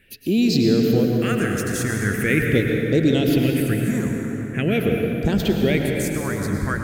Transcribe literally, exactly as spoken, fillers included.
It's easier for others to share their faith, but maybe not so much for you. However, Pastor Greg's stories impart